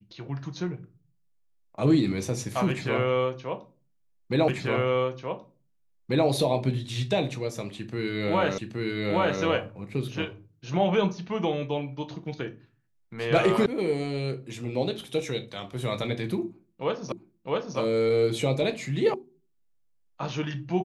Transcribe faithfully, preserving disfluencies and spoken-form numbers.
qui roule toute seule. Ah oui, mais ça, c'est fou, tu Avec, vois. euh, tu vois? Mais là, tu Avec, vois. euh, tu vois? Mais là, on sort un peu du digital, tu vois. C'est un petit peu, Ouais, euh, un c- petit peu ouais, c'est euh, vrai. autre chose, Je, quoi. je m'en vais un petit peu dans, dans d'autres conseils. Mais, Bah euh, écoute, euh, je me demandais, parce que toi, tu es un peu sur Internet et tout. ouais, c'est ça. Ouais, c'est ça. Euh, sur Internet, tu lis, hein. Ah, je lis beaucoup.